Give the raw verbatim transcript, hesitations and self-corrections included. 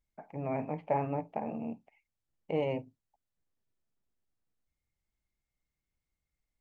que no, no están, no están, eh,